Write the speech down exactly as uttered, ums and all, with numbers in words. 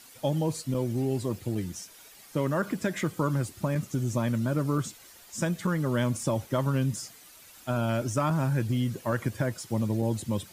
almost no rules or police. So an architecture firm has plans to design a metaverse centering around self-governance. Uh, Zaha Hadid Architects, one of the world's most